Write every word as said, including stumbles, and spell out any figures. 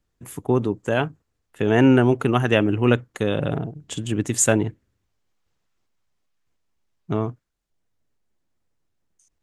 في كود وبتاع، فيما ان ممكن واحد يعمله لك آه، تشات جي بي تي في ثانية. اه.